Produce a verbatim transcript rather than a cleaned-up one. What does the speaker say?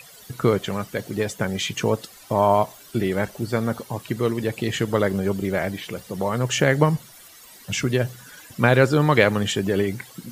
kölcsönadták ugye Stanisicsot a Leverkusennek, akiből ugye később a legnagyobb rivális lett a bajnokságban. És ugye már az önmagában is egy elég